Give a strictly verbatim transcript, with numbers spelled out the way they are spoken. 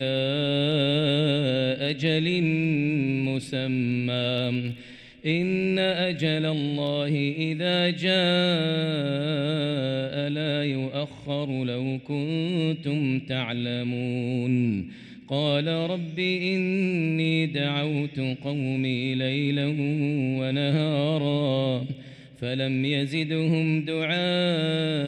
أجل مسمى إن أجل الله إذا جاء لا يؤخر لو كنتم تعلمون قال رب إني دعوت قومي ليلا ونهارا فلم يزدهم دعائي